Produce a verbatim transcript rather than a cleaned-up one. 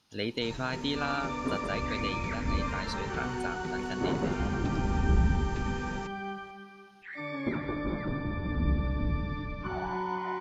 你哋快啲啦，侄仔佢哋而家喺大水潭站等緊你哋。